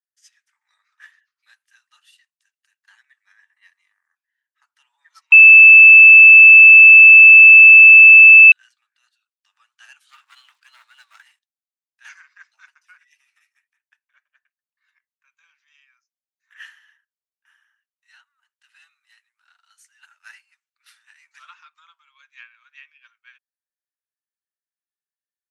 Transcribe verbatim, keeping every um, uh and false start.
نسيته ما, ما تقدرش تت- تتعامل معاها يعني، حتى لو هو مثلا الأزمة بتاعته. طب انت عارف صاحبي انا لو كان عملها معايا عملت فيه ايه؟ انت هتعمل فيه ايه يا اسطى؟ يا عم انت فاهم يعني، ما اصل لا عيب عيب. صراحة ضرب الواد، يعني الواد يعني غلبان.